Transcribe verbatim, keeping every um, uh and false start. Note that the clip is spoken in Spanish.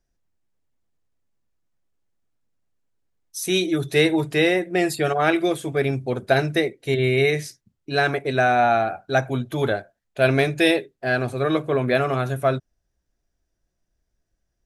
Sí, y usted, usted mencionó algo súper importante que es la, me- la, la cultura. Realmente a nosotros los colombianos nos hace falta